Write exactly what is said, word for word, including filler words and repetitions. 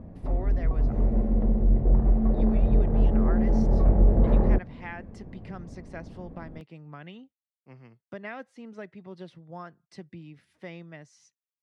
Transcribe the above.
before there was, you, you would be an artist and you kind of had to become successful by making money. Mm-hmm. But now it seems like people just want to be famous